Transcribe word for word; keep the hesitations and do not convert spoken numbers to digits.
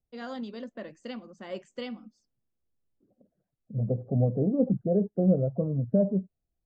llegado a niveles, pero extremos, o sea, extremos. Bueno, pues como te digo, si quieres, puedes hablar con los muchachos